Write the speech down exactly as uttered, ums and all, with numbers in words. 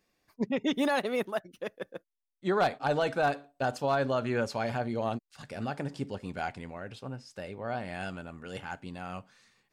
You know what I mean? Like, you're right. I like that. That's why I love you. That's why I have you on. Fuck, I'm not going to keep looking back anymore. I just want to stay where I am, and I'm really happy now.